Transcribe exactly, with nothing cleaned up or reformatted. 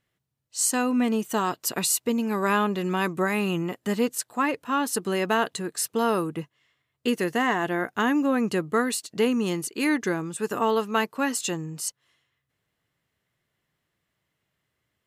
So many thoughts are spinning around in my brain that it's quite possibly about to explode. Either that or I'm going to burst Damien's eardrums with all of my questions.